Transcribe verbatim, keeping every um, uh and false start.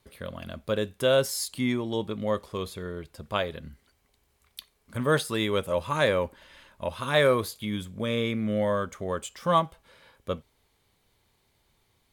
Carolina, but it does skew a little bit more closer to Biden. Conversely, with Ohio, Ohio skews way more towards Trump, but